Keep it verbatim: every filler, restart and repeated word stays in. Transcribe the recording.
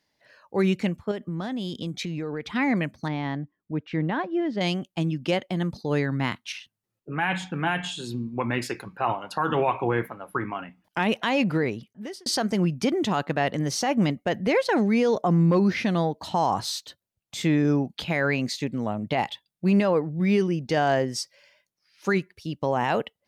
Or you can put money into your retirement plan, which you're not using, and you get an employer match. The match, the match is what makes it compelling. It's hard to walk away from the free money. I, I agree. This is something we didn't talk about in the segment, but there's a real emotional cost to carrying student loan debt. We know it really does freak people out.